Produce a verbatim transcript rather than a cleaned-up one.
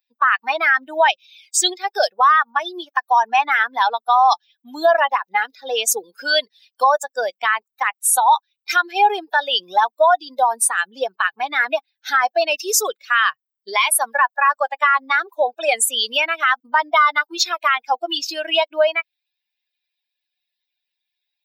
ปากแม่น้ำด้วยซึ่งถ้าเกิดว่าไม่มีตะกอนแม่น้ำแล้วแล้วก็เมื่อระดับน้ำทะเลสูงขึ้นก็จะเกิดการกัดเซาะทำให้ริมตลิ่งแล้วก็ดินดอนสามเหลี่ยมปากแม่น้ำเนี่ยหายไปในที่สุดค่ะและสำหรับปรากฏการณ์น้ำโขงเปลี่ยนสีเนี่ยนะคะบรรดานักวิชาการเขาก็มีชื่อเรียกด้วยนะ